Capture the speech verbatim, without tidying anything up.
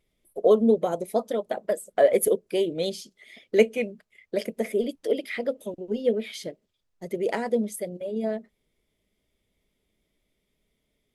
قلنا بعد فتره وبتاع، بس اتس اوكي ماشي. لكن لكن تخيلي تقول لك حاجه قويه وحشه، هتبقي قاعده مستنيه.